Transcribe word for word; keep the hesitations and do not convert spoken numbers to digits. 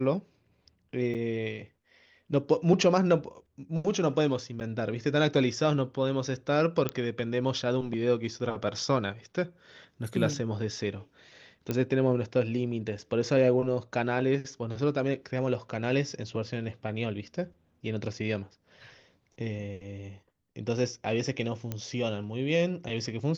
Eh, no, mucho más no, mucho no podemos inventar, ¿viste? Tan actualizados no podemos estar porque dependemos ya de un video que hizo otra persona, ¿viste? No es que lo Sí. hacemos de cero. Entonces tenemos nuestros límites. Por eso hay algunos canales. Bueno, nosotros también creamos los canales en su versión en español, ¿viste? Y en otros idiomas. Eh, entonces hay veces que no funcionan muy bien, hay veces que funcionan.